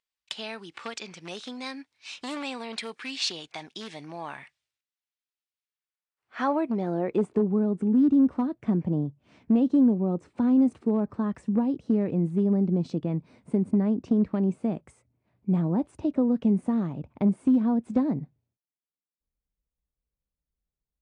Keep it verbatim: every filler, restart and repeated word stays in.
care we put into making them, you may learn to appreciate them even more. Howard Miller is the world's leading clock company, making the world's finest floor clocks right here in Zeeland, Michigan since nineteen twenty-six. Now let's take a look inside and see how it's done.